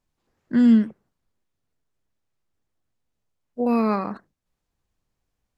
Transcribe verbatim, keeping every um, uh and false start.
嗯，哇，